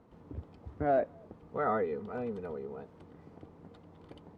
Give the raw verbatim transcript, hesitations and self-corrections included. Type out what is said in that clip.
Right. Where are you? I don't even know where you went.